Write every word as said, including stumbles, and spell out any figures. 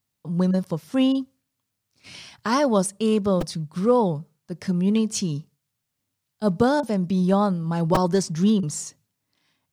Women for Free, I was able to grow the community above and beyond my wildest dreams.